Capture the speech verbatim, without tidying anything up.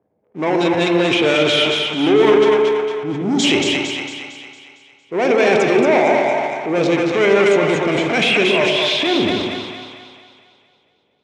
known in English as Lord Mercy. So right away after the law, there was a prayer for the confession of sin.